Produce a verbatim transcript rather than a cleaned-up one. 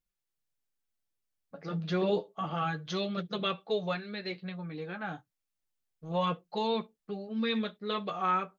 मतलब जो, हाँ जो मतलब आपको वन में देखने को मिलेगा ना, वो आपको टू में मतलब आप